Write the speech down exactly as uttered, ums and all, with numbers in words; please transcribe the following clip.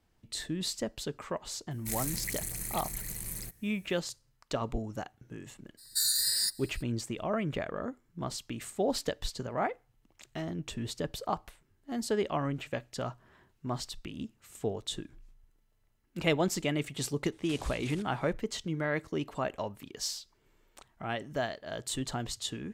two steps across and one step up, you just double that movement, which means the orange arrow must be four steps to the right and two steps up, and so the orange vector must be four, two. Okay, once again, if you just look at the equation, I hope it's numerically quite obvious, right, that uh, two times two